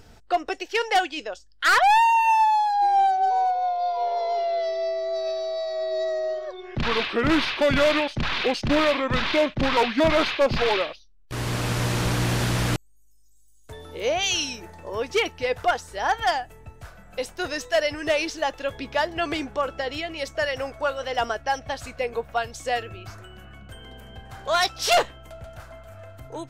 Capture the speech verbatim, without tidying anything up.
Competición de aullidos. ¡Ah! ¿Pero queréis callaros? Os voy a reventar por aullar a estas horas. ¡Ey! Oye, qué pasada. Esto de estar en una isla tropical no me importaría ni estar en un juego de la matanza si tengo fanservice. ¡Achú! Uf,